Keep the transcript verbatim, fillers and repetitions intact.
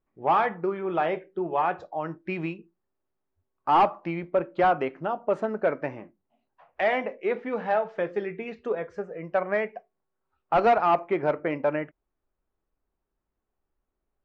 What do you like to watch on T V? आप TV पर क्या देखना पसंद करते हैं? And if you have facilities to access internet, अगर आपके घर पे इंटरनेट